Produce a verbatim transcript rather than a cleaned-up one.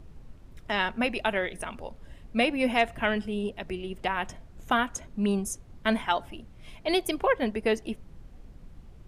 Uh, maybe other example. Maybe you have currently a belief that fat means unhealthy. And it's important because if